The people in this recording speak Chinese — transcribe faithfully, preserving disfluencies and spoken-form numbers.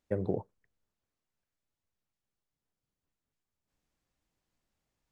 验过。